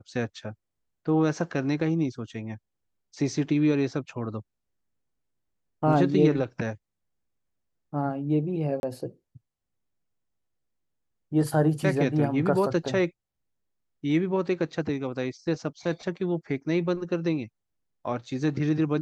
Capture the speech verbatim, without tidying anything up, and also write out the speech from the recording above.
सबसे अच्छा। तो वो ऐसा करने का ही नहीं सोचेंगे। सीसीटीवी और ये सब छोड़ दो। हाँ मुझे तो ये ये भी। लगता है। हाँ ये भी है वैसे। ये सारी क्या चीजें भी कहते हो? हम ये भी कर बहुत सकते अच्छा हैं। एक ये भी बहुत एक अच्छा तरीका बताया। इससे सबसे अच्छा कि वो फेंकना ही बंद कर देंगे और चीजें धीरे धीरे बन